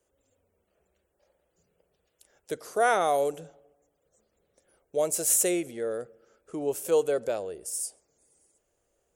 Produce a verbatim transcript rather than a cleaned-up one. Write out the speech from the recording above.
The crowd wants a Savior who will fill their bellies.